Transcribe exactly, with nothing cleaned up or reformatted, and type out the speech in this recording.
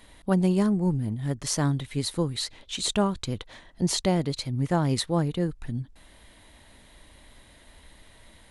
When the young woman heard the sound of his voice, she started and stared at him with eyes wide open.